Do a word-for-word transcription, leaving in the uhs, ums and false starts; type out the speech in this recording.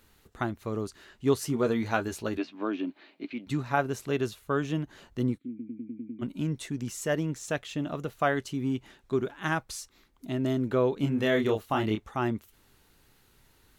Prime Photos, you'll see whether you have this latest version. If you do have this latest version, then you can go into the settings section of the Fire T V, go to apps, and then go in there. You'll find a Prime